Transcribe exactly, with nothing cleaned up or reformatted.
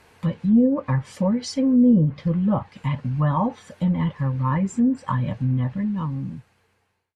But you are forcing me to look at wealth and at horizons I have never known.